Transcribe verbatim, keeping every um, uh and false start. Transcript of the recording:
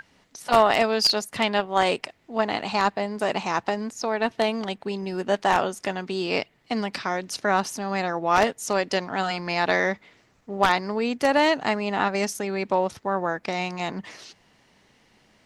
So it was just kind of like, when it happens, it happens sort of thing. Like, we knew that that was going to be in the cards for us no matter what, so it didn't really matter when we did it. I mean, obviously we both were working, and